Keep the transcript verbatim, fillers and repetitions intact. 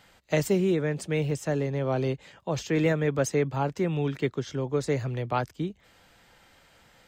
ऐसे ही इवेंट्स में हिस्सा लेने वाले ऑस्ट्रेलिया में बसे भारतीय मूल के कुछ लोगों से हमने बात की।